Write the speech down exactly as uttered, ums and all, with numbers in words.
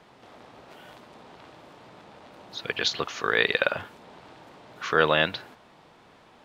So I just look for a uh, for a land.